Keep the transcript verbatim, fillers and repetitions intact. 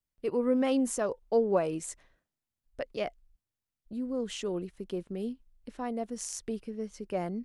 It will remain so always. But yet, you will surely forgive me if I never speak of it again.